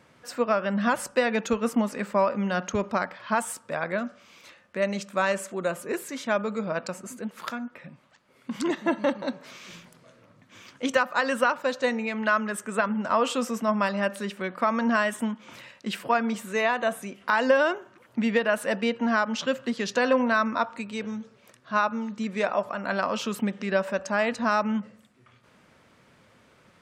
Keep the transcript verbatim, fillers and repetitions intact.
Geschäftsführerin Haßberge Tourismus e V im Naturpark Haßberge. Wer nicht weiß, wo das ist, ich habe gehört, das ist in Franken. Ich darf alle Sachverständigen im Namen des gesamten Ausschusses noch mal herzlich willkommen heißen. Ich freue mich sehr, dass Sie alle, wie wir das erbeten haben, schriftliche Stellungnahmen abgegeben haben, die wir auch an alle Ausschussmitglieder verteilt haben.